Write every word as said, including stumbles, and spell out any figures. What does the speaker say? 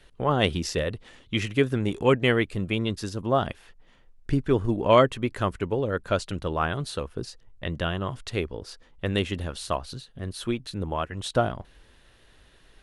Why, he said, you should give them the ordinary conveniences of life. People who are to be comfortable are accustomed to lie on sofas and dine off tables, and they should have sauces and sweets in the modern style.